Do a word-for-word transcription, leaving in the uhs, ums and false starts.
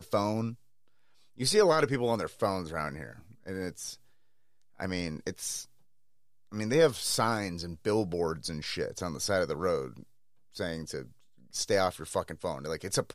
phone. You see a lot of people on their phones around here, and it's, I mean, it's, I mean, they have signs and billboards and shit on the side of the road saying to stay off your fucking phone. Like, it's a